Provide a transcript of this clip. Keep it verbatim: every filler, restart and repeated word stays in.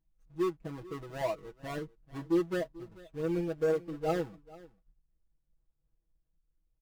did coming through the water, okay? We did that for the swimming abilities only.